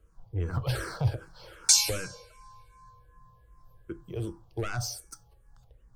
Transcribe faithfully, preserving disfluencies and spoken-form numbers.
Yeah. But last